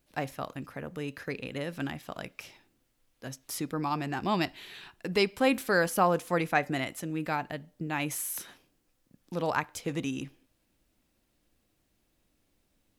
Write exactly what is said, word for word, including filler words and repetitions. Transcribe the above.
I felt incredibly creative, and I felt like a super mom in that moment. They played for a solid forty-five minutes, and we got a nice little activity